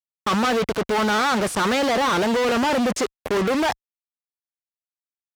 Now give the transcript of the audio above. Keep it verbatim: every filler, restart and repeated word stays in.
அம்மா வீட்டுக்கு போனா அங்க சமையலறை அலங்கோலமா இருந்துச்சு. கொடுமை.